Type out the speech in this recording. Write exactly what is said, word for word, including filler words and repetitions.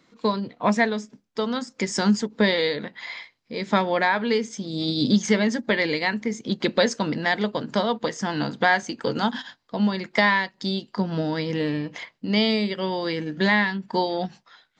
con, o sea, los tonos que son súper eh, favorables y, y se ven súper elegantes y que puedes combinarlo con todo, pues son los básicos, ¿no? Como el caqui, como el negro, el blanco.